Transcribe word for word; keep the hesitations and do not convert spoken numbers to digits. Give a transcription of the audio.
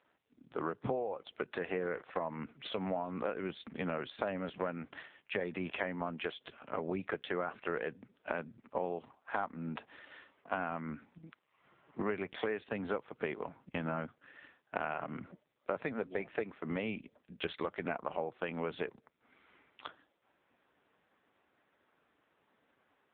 the reports, but to hear it from someone that it was, you know, same as when J D came on just a week or two after it had, had all happened, um, really clears things up for people, you know. Um, but I think the big thing for me, just looking at the whole thing, was it